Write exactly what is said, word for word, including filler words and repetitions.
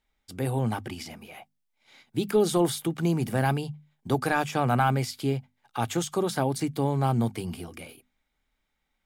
Zbehol na prízemie. Vyklzol vstupnými dverami, dokráčal na námestie a čoskoro sa ocitol na Notting Hill Gate.